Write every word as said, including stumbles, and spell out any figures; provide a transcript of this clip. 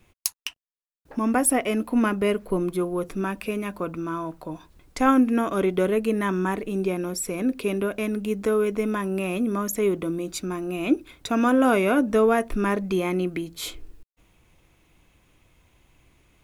Mombasa en kuma ber kuom jowuoth ma Kenya kod maoko. Taondno oridore gi nam mar Indian Ocean kendo en gi dho wedhe mang'eny ma oseyudo mich mang'eny, to moloyo dho wath mar Diani Beach.